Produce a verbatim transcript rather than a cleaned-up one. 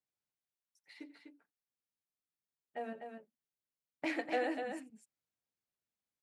Evet, evet. Evet, evet.